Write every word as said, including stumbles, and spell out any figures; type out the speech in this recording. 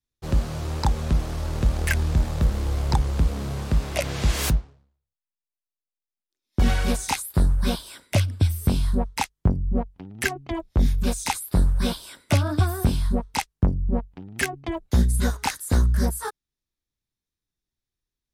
It's just the way you make me feel. It's just the way you make me feel. So good, so good, so